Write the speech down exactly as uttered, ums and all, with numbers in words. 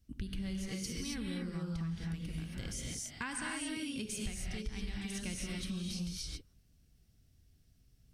because it took me a really long time to think about this. As I expected, I know the schedule changed